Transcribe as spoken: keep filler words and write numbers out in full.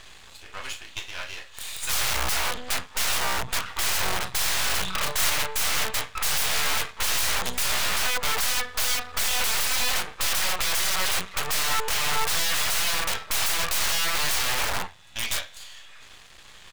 rubbish, but you get the idea.